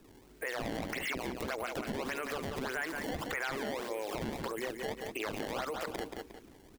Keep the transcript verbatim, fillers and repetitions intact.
però que sí que pot aguantar per lo menos dos o tres anys esperant el projecte i claro,